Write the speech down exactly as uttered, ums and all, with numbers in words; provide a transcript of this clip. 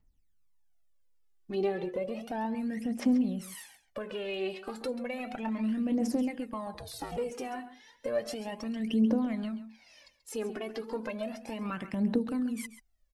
Mira, ahorita que estaba viendo esta chemis, porque es costumbre, por lo menos en Venezuela, que cuando tú sales ya de bachillerato en el quinto año, siempre tus compañeros te marcan tu camisa